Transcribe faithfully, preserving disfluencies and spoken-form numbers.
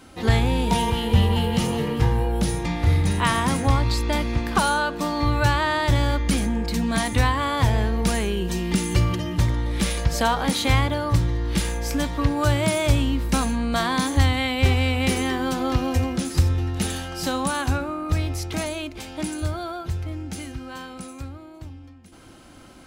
Play. I watched that car pull right up into my driveway. Saw a shadow slip away from my house. So I hurried straight and looked into our room.